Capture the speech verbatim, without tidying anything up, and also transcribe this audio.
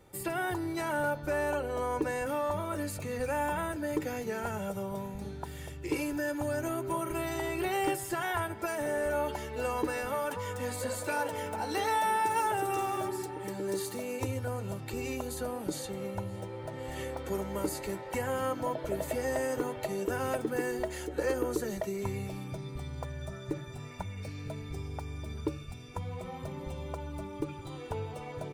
Extraña, pero lo mejor es quedarme callado. Y me muero por regresar, pero lo mejor es estar alejados. El destino lo quiso así. Por más que te amo, prefiero quedarme lejos de ti.